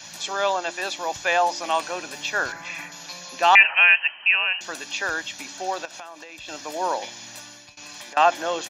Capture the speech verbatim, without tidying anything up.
Israel, and if Israel fails, then I'll go to the church. God for the church before the foundation of the world. God knows